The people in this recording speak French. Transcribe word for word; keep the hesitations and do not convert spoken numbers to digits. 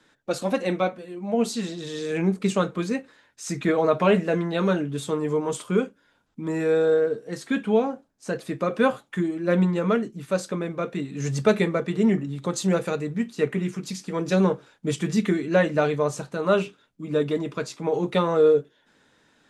Parce qu'en fait, Mbappé, moi aussi, j'ai j'ai une autre question à te poser. C'est qu'on a parlé de Lamine Yamal, de son niveau monstrueux. Mais euh, est-ce que toi, ça te fait pas peur que Lamine Yamal, il fasse comme Mbappé? Je dis pas que Mbappé, il est nul. Il continue à faire des buts. Il y a que les footix qui vont te dire non. Mais je te dis que là, il arrive à un certain âge où il a gagné pratiquement aucun, euh,